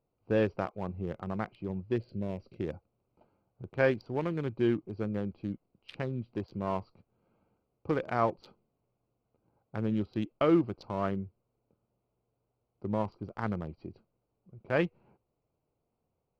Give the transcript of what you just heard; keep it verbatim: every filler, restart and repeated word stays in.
There's that one here, and I'm actually on this mask here. Okay, so what I'm going to do is I'm going to change this mask, pull it out, and then you'll see over time the mask is animated. Okay,